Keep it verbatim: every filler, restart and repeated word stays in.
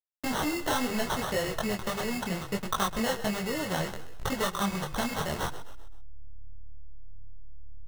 Soon found it necessary to make some arrangements with the coconut and the realized to work on his concept.